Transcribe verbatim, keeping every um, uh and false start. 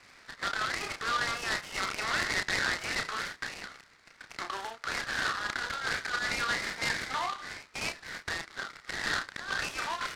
Но говорить было не о чем, и мысли приходили пустые, глупые. Оказалось, становилось смешно и стыдно. Так его